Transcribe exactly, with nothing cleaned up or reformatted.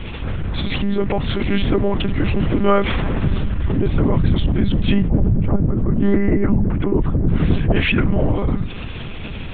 Ce qui nous apporte justement quelque chose de neuf. Il faut bien savoir que ce sont des outils, j'arrête pas de le dire, ou plutôt l'autre. Et finalement, euh,